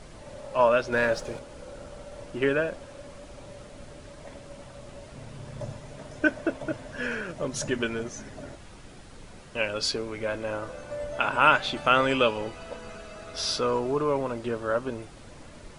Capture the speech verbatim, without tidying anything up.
Oh, that's nasty. You hear that? I'm skipping this. Alright, let's see what we got now. Aha, she finally leveled. So, what do I want to give her? I've been